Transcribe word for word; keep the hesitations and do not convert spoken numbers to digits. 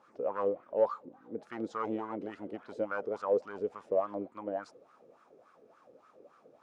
auch mit vielen solchen Jugendlichen gibt es ein weiteres Ausleseverfahren und Nummer eins